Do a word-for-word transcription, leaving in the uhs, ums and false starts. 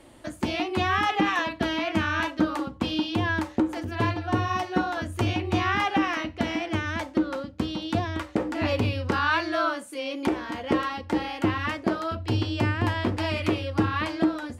से न्यारा करा दो पिया, ससुराल वालों से न्यारा करा दो पिया, घर वालों से न्यारा करा दो पिया, घर वालों